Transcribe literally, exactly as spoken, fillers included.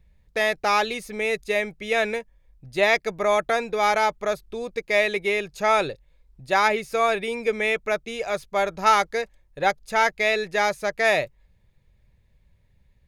तैंतालीसमे champion Jack ब्रॉटन द्वारा प्रस्तुत कयल गेल छल जाहिसँ रिङ्गमे प्रतिस्पर्धाक रक्षा कयल जा सकय।